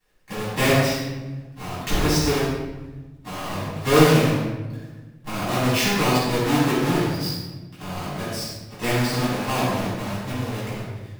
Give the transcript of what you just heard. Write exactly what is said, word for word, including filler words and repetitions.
that uh, twisted uh, version uh, of the true gospel that we would lose. Uh, that's damn son of the power.